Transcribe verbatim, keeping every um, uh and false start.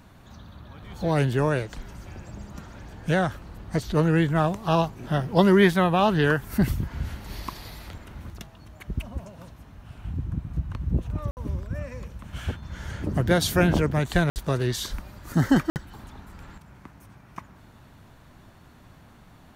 Oh, I enjoy it. Yeah, that's the only reason I'll, I'll uh, only reason I'm out here. My best friends are my tennis buddies.